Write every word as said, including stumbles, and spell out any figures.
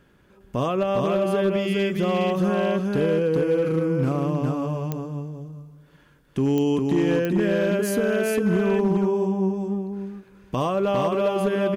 palabras de vida eterna. Tú tienes, Señor, palabras de